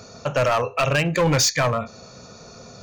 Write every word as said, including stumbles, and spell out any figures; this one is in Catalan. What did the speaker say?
lateral arrenca una escala.